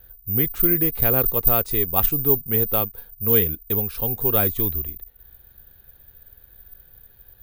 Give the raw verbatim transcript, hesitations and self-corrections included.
মিডফিল্ডে খেলার কথা আছে বাসুদেব মেহতাব, নোয়েল এবং শঙ্খ রায়চৌধুরীর